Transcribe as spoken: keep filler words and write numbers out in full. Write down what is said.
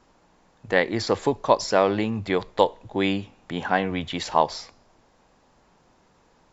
There IS A Food Court Selling Deodeok Gui behind Reggie's House